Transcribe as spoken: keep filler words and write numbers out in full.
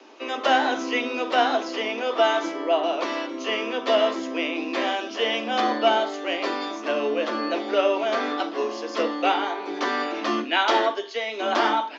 Jingle bells, jingle bells, jingle bells rock, jingle bells swing and jingle bells ring, snowing and blowing, a bushels of fun. Now the jingle hop